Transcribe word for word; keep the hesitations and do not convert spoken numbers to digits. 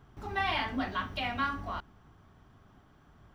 ก็แม่เหมือนรักแกมากกว่า